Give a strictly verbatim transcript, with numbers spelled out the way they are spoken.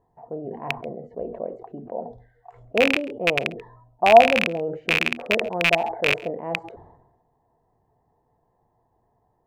when you act in this way towards people. In the end, all the blame should be put on that person as to